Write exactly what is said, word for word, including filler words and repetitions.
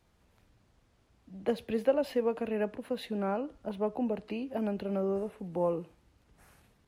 Després de la seva carrera professional, es va convertir en entrenador de futbol.